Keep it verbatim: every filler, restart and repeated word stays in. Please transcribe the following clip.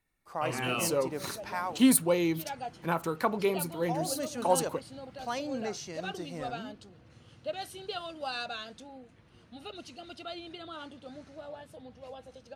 Christ wow. so power. He's waived, and after a couple games with the Rangers, calls it quit. Plain mission to him.